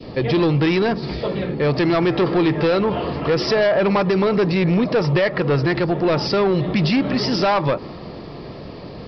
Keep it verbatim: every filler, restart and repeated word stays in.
de Londrina, é o terminal metropolitano. Essa era uma demanda de muitas décadas, né, que a população pedia e precisava.